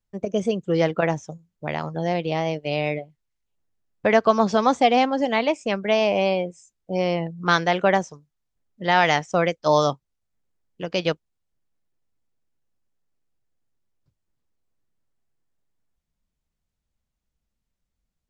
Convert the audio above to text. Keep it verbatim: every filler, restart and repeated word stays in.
Antes que se incluya el corazón, ¿verdad? Uno debería de ver. Pero como somos seres emocionales, siempre es, eh, manda el corazón, la verdad, sobre todo. Lo que yo,